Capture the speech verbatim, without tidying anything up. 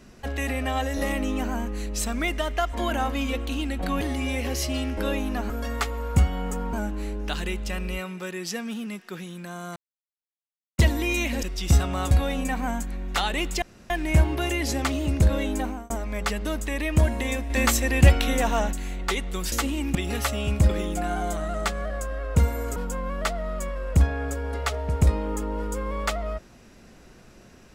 तेरे नाल लैनियां समय दा तां पूरा भी यकीन कोई हसीन कोई ना तारे चन्ने अंबर जमीन कोई ना चली सच्ची समा कोई ना तारे चन्ने अंबर जमीन कोई ना मैं जदों तेरे मोढे उत्ते सिर रखिया ए तो सीन भी हसीन कोई ना